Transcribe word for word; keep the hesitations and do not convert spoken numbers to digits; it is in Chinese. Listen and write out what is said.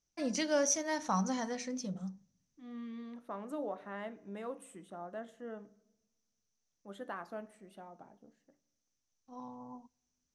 那你这个现在房子还在申请吗？嗯，房子我还没有取消，但是我是打算取消吧，就是。哦，